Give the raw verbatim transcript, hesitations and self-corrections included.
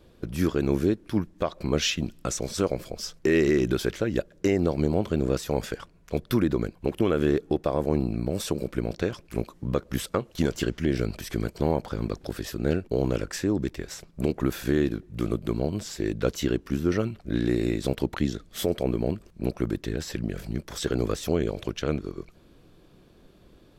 dû rénover tout le parc machine ascenseur en France. Et de cette là, il y a énormément de rénovations à faire dans tous les domaines. Donc nous, on avait auparavant une mention complémentaire, donc bac plus un, qui n'attirait plus les jeunes, puisque maintenant, après un bac professionnel, on a l'accès au B T S. Donc le fait de notre demande, c'est d'attirer plus de jeunes. Les entreprises sont en demande, donc le B T S est le bienvenu pour ces rénovations et entretien de